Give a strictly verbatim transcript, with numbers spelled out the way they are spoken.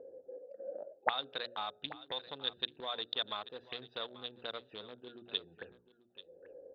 Altre api possono effettuare chiamate senza una interazione dell'utente.